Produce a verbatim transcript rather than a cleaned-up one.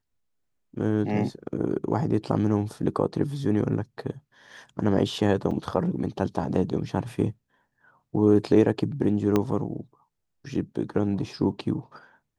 آه، مم. تحس آه، واحد يطلع منهم في لقاء تلفزيوني يقول لك انا معيش شهاده ومتخرج من تالتة اعدادي ومش عارف ايه، وتلاقيه راكب رينج روفر و- وجيب جراند شروكي